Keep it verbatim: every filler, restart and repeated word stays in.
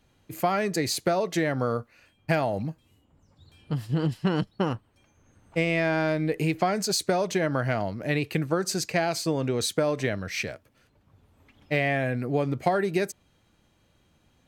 He finds a Spelljammer helm. And he finds a Spelljammer helm, and he converts his castle into a Spelljammer ship. And when the party gets